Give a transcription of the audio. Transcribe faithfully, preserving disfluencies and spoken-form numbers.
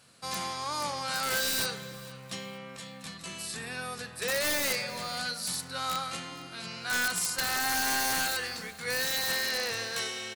Till the day was done and I sat in regret.